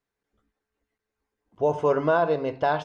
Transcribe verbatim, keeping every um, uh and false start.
Può formare metastasi